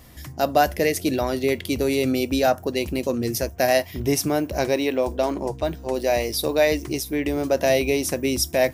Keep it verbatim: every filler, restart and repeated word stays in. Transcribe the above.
अब बात करें इसकी लॉन्च डेट की, तो ये मे बी आपको देखने को मिल सकता है दिस मंथ अगर ये लॉकडाउन ओपन हो जाए। सो गाइज इस वीडियो में बताई गई सभी स्पेक